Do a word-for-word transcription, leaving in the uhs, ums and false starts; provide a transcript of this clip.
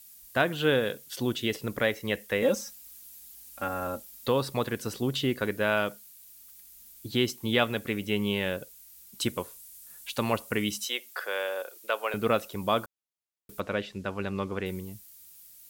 Также в случае, если на проекте нет ТС, то смотрятся случаи, когда есть неявное приведение типов, что может привести к довольно дурацким багам, потрачено довольно много времени.